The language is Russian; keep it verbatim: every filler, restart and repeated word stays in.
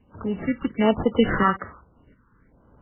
включи пятнадцатый шаг.